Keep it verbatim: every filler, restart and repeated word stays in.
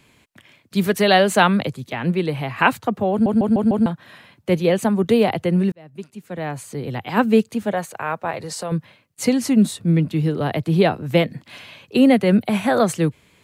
De fortæller alle sammen, at de gerne ville have haft rapporten, da de alle sammen vurderer, at den ville være vigtig for deres, eller er vigtig for deres arbejde som tilsynsmyndigheder af det her vand. En af dem er Haderslev